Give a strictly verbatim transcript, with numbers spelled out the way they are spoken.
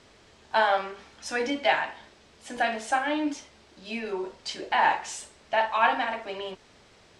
Um, so I did that. Since I've assigned u to x, that automatically means